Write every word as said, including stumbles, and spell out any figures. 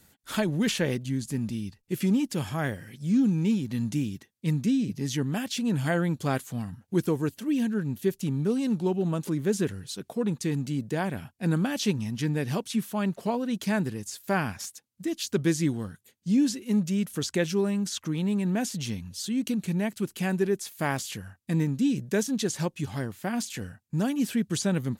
I wish I had used Indeed. If you need to hire, you need Indeed. Indeed is your matching and hiring platform with over three hundred fifty million global monthly visitors, according to Indeed data, and a matching engine that helps you find quality candidates fast. Ditch the busy work. Use Indeed for scheduling, screening, and messaging so you can connect with candidates faster. And Indeed doesn't just help you hire faster. ninety-three percent of employers